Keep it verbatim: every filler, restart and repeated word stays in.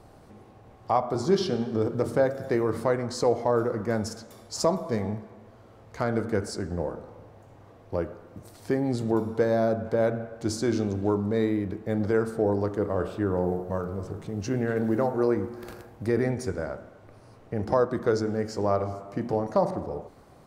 opposition, the, the fact that they were fighting so hard against something, kind of gets ignored. Like, things were bad, bad decisions were made, and therefore look at our hero, Martin Luther King Junior, and we don't really get into that, in part because it makes a lot of people uncomfortable.